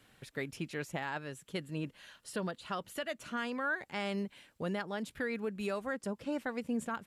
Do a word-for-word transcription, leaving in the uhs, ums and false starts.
first grade teachers have as kids need so much help. Set a timer, and when that lunch period would be over, it's okay if everything's not